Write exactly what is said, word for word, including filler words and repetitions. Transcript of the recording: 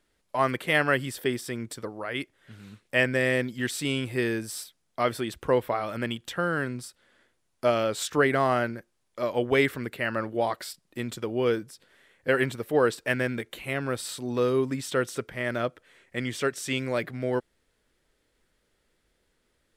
on the camera, he's facing to the right. Mm-hmm. And then you're seeing his, obviously his profile. And then he turns uh, straight on uh, away from the camera and walks into the woods or into the forest. And then the camera slowly starts to pan up and you start seeing like more